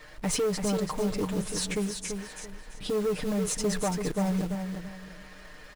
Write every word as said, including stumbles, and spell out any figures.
As he was not acquainted with the streets, he recommenced his walk at random.